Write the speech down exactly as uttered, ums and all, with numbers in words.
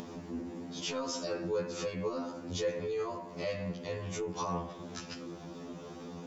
Charles Edward Faber, Jack Neo, and Andrew Pang.